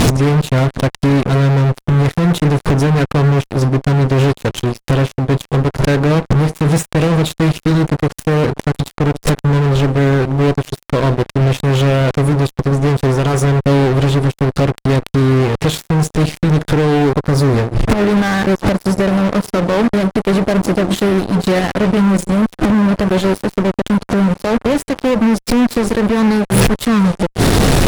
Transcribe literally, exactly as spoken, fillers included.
zdjęcia taki element niechęci do wchodzenia komuś z butami do życia, czyli stara się być obok tego, nie chce wysterować w tej chwili, tylko chce trafić w taki moment, żeby było to wszystko obok. I myślę, że to widać po tych zdjęciach zarazem tą wrażliwość autorki, jak i też sens tej chwili, którą pokazuje. Paulina jest bardzo zdolną osobą, jak widać bardzo dobrze idzie robienie zdjęć, pomimo tego, że jest osobą początkującą. Jest takie jedno zdjęcie zrobione w pociągu.